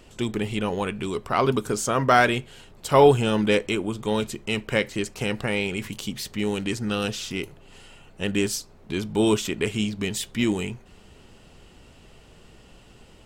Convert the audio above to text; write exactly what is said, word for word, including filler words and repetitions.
stupid and he don't want to do it. Probably because somebody told him that it was going to impact his campaign if he keeps spewing this nun shit and this this bullshit that he's been spewing.